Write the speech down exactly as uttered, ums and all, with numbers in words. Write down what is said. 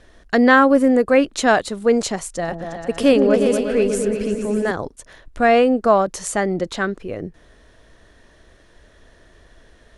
And now within the great church of Winchester, the king with his priests and people knelt, praying God to send a champion.